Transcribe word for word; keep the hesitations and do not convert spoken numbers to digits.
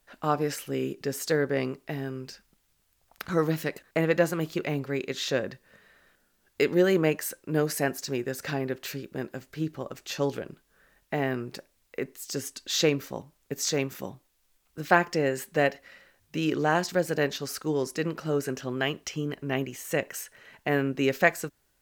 obviously disturbing and horrific. And if it doesn't make you angry, it should. It really makes no sense to me, this kind of treatment of people, of children. And it's just shameful. It's shameful. The fact is that the last residential schools didn't close until nineteen ninety-six, and the effects of